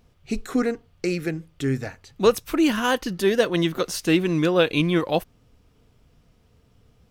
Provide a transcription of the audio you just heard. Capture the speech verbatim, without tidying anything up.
He couldn't even do that. Well, it's pretty hard to do that when you've got Stephen Miller in your office.